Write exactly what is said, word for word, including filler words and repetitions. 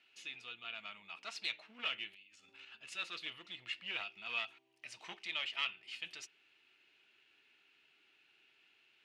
sehen sollen, meiner Meinung nach. Das wäre cooler gewesen, als das, was wir wirklich im Spiel hatten. Aber, also guckt ihn euch an. Ich finde das